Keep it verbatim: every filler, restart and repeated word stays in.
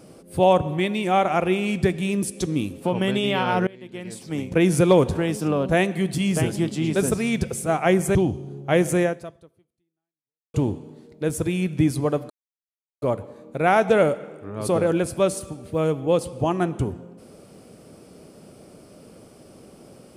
For many are arrayed against me. For, For many, many are arrayed against me. Praise the Lord. Praise the Lord. Thank you, Jesus. Thank you, Jesus. Let's read uh, Isaiah two. Isaiah chapter two. Let's read this word of God. Rather, Rather. sorry, let's verse, uh, verse one and two.